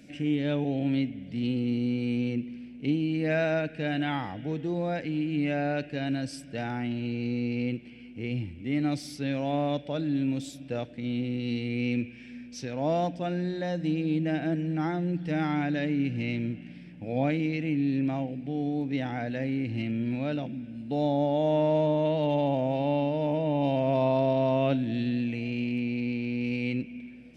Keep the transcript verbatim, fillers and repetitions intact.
يوم الدين إياك نعبد وإياك نستعين اهدنا الصراط المستقيم صراط الذين أنعمت عليهم غير المغضوب عليهم ولا الضالين.